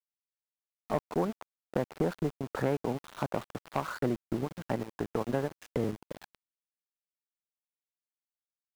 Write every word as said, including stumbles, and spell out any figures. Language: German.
Aufgrund der kirchlichen Prägung hat auch das Fach Religion einen besonderen Stellenwert.